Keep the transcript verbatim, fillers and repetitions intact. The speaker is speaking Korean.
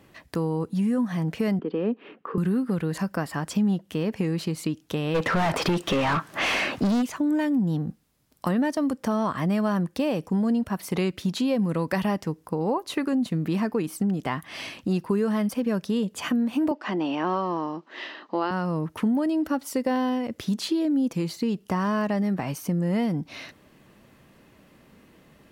또 유용한 표현들을 고루고루 섞어서 재미있게 배우실 수 있게 도와드릴게요. 이성랑님, 얼마 전부터 아내와 함께 굿모닝 팝스를 비지엠으로 깔아두고 출근 준비하고 있습니다. 이 고요한 새벽이 참 행복하네요. 와우, 굿모닝 팝스가 비지엠이 될 수 있다라는 말씀은